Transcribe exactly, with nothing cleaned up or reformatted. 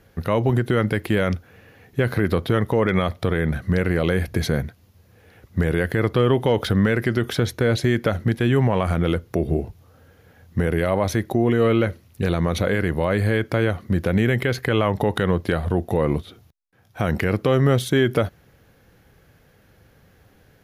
kaupunkityöntekijään ja kritotyön koordinaattoriin Merja Lehtiseen. Merja kertoi rukouksen merkityksestä ja siitä, miten Jumala hänelle puhuu. Merja avasi kuulijoille elämänsä eri vaiheita ja mitä niiden keskellä on kokenut ja rukoillut. Hän kertoi myös siitä,